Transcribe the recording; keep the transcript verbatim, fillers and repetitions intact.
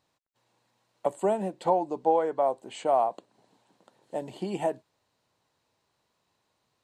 A friend had told the boy about the shop, and he had